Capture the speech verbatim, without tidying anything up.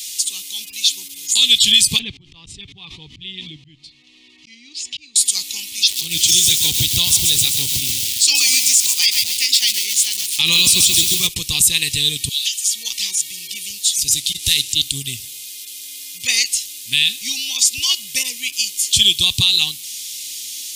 To accomplish purpose. On n'utilise pas les potentiels pour accomplir le but. You use skills to accomplish purpose. On utilise les compétences pour les accomplir. So when you discover a potential in the inside of you, alors lorsque tu découvres un potentiel à l'intérieur de toi, that's what has been given to you. C'est ce qui t'a été donné. But mais you must not bury it. Tu ne dois pas l'enterrer.